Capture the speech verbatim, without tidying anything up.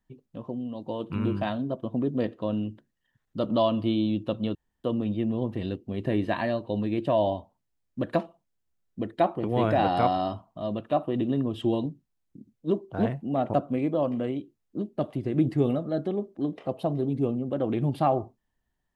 Nó không, nó có đối Ừ. kháng tập, nó không biết mệt. Còn tập đòn thì tập nhiều cho mình trên mối thể lực. Mấy thầy dã cho có mấy cái trò bật cóc, bật cóc rồi Đúng với rồi, cả bật cóc. ờ, bật cóc với đứng lên ngồi xuống. lúc lúc Đấy. mà tập mấy cái đòn đấy, lúc tập thì thấy bình thường lắm, là tức lúc lúc tập xong thấy bình thường, nhưng bắt đầu đến hôm sau